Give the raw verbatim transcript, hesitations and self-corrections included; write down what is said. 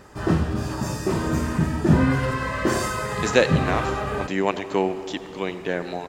Is that enough? Or do you want to go keep going there more?